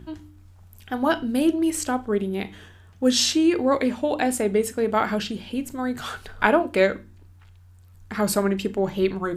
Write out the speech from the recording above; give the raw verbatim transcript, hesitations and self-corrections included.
And what made me stop reading it was she wrote a whole essay basically about how she hates Marie Kondo. I don't get how so many people hate Marie